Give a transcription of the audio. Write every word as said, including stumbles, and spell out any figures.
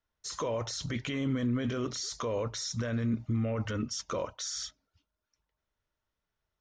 Scots became in Middle Scots than in modern Scots.